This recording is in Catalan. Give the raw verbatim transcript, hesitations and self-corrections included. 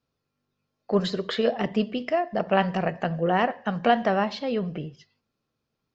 Construcció atípica de planta rectangular amb planta baixa i un pis.